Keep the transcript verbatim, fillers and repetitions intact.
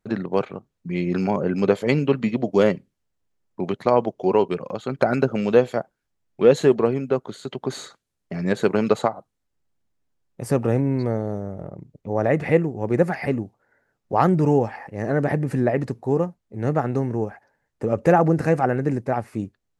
اللي بره بي- الم- المدافعين دول بيجيبوا جوان وبيطلعوا بالكوره وبيرقصوا. انت عندك المدافع، وياسر ابراهيم ده قصته قصه. يعني ياسر ابراهيم ده صعب. ياسر ابراهيم آه، هو لعيب حلو، هو بيدافع حلو وعنده روح. يعني انا بحب في لعيبه الكوره ان هو يبقى عندهم روح، تبقى بتلعب وانت خايف على النادي اللي بتلعب فيه.